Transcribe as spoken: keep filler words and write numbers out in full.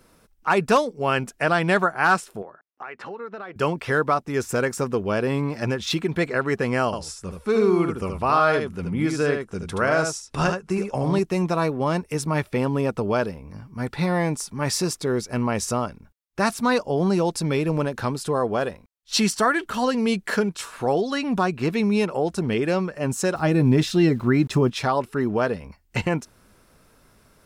I don't want, and I never asked for. I told her that I don't care about the aesthetics of the wedding and that she can pick everything else. The food, the vibe, the music, the dress. But the only thing that I want is my family at the wedding. My parents, my sisters, and my son. That's my only ultimatum when it comes to our wedding. She started calling me controlling by giving me an ultimatum and said I'd initially agreed to a child-free wedding. And